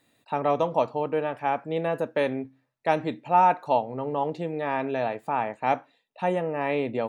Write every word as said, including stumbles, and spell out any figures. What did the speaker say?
ทางเราต้องขอโทษด้วยนะครับนี่น่าจะเป็นการผิดพลาดของน้องๆทีมงานหลายๆฝ่ายครับถ้ายังไงเดี๋ยว